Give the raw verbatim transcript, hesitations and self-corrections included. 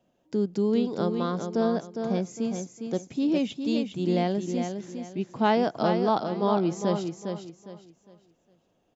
to doing a master thesis, the PhD dialysis require a lot more research.